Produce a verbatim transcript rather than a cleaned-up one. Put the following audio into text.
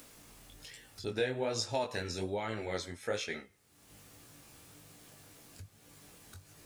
The day was hot and the wine was refreshing.